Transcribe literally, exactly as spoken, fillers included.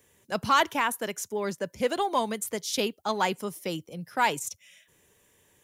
a podcast that explores the pivotal moments that shape a life of faith in Christ.